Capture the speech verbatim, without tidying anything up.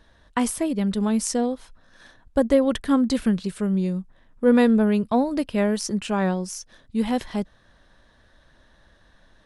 I say them to myself, but they would come differently from you, remembering all the cares and trials you have had.